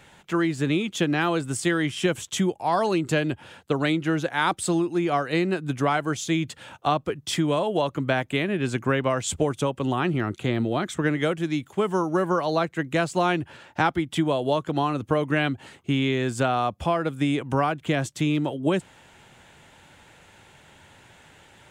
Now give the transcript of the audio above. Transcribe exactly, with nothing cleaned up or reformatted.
victories in each, and now as the series shifts to Arlington, the Rangers absolutely are in the driver's seat up two oh. Welcome back in. It is a Graybar Sports Open line here on K M O X. We're going to go to the Quiver River Electric guest line. Happy to uh, welcome on to the program. He is uh, part of the broadcast team with